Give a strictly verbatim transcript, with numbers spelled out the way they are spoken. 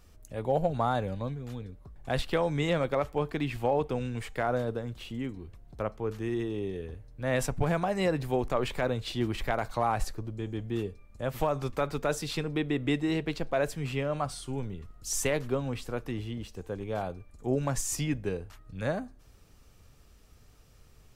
É igual o Romário, é um nome único. Acho que é o mesmo, aquela porra que eles voltam uns caras antigos pra poder... Né, essa porra é maneira de voltar os caras antigos, os caras clássicos do B B B. É foda, tu tá, tu tá assistindo o B B B e de repente aparece um Jean Massumi, cegão estrategista, tá ligado? Ou uma Cida, né?